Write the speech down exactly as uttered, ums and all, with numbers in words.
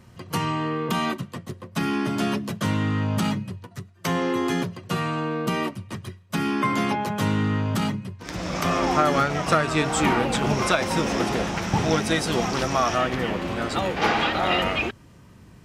拍完《再见巨人》之后再次合作，不过这一次我不能骂他，因为我同样是。